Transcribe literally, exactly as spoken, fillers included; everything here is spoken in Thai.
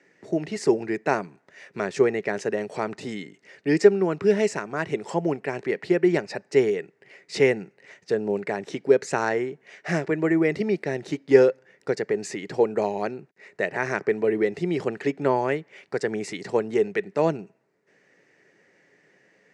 ภูมิที่สูงหรือต่ำมาช่วยในการแสดงความถี่หรือจำนวนเพื่อให้สามารถเห็นข้อมูลการเปรียบเทียบได้อย่างชัดเจนเช่นจำนวนการคลิกเว็บไซต์หากเป็นบริเวณที่มีการคลิกเยอะก็จะเป็นสีโทนร้อนแต่ถ้าหากเป็นบริเวณที่มีคนคลิกน้อยก็จะมีสีโทนเย็นเป็นต้น